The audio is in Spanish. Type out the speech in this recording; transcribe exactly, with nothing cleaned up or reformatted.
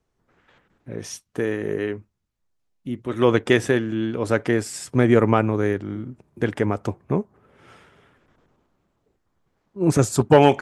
Este, y pues lo de que es el, o sea, que es medio hermano del, del que mató, ¿no? O sea, supongo